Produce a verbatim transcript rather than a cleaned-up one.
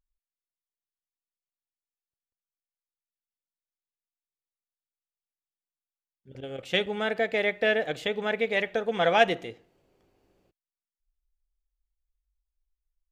मतलब अक्षय कुमार का कैरेक्टर, अक्षय कुमार के कैरेक्टर को मरवा देते।